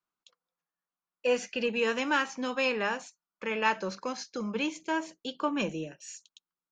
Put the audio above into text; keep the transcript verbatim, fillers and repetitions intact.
Escribió además novelas, relatos costumbristas y comedias.